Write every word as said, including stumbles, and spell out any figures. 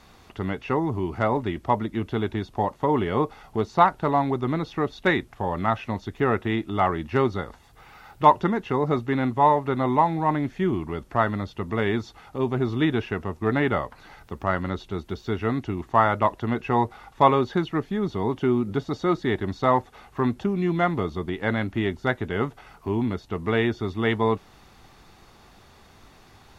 Doctor Mitchell, who held the Public Utilities portfolio, was sacked along with the Minister of State for National Security, Larry Joseph. Doctor Mitchell has been involved in a long-running feud with Prime Minister Blaise over his leadership of Grenada. The Prime Minister's decision to fire Doctor Mitchell follows his refusal to disassociate himself from two new members of the N N P executive, whom Mister Blaise has labelled